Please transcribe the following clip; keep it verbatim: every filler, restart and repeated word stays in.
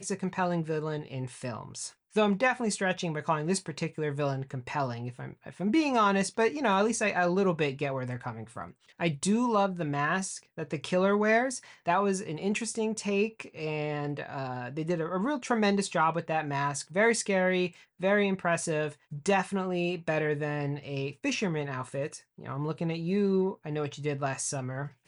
a compelling villain in films. Though I'm definitely stretching by calling this particular villain compelling, if I'm if I'm being honest, but you know, at least I a little bit get where they're coming from. I do love the mask that the killer wears. That was an interesting take, and uh, they did a, a real tremendous job with that mask. Very scary, very impressive, definitely better than a fisherman outfit. You know, I'm looking at you, I know what you did last summer.